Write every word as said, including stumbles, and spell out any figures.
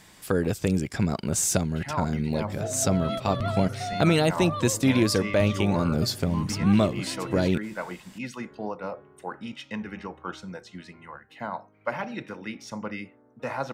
for the things that come out in the summertime, like a summer popcorn. I mean, I think the studios are banking on those films most, right? That way you can easily pull it up for each individual person that's using your account. But how do you delete somebody that has a